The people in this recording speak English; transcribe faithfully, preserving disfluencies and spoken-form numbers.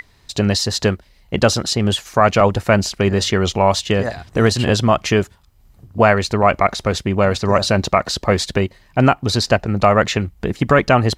in this system. It doesn't seem as fragile defensively yeah. this year as last year. Yeah. There isn't as much of where is the right back supposed to be, where is the right yeah. centre back supposed to be, and that was a step in the direction. But if you break down his